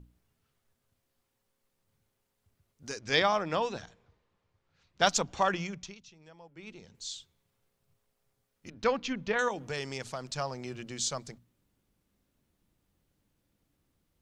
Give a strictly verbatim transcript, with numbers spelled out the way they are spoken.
They ought to know that. That's a part of you teaching them obedience. Don't you dare obey me if I'm telling you to do something.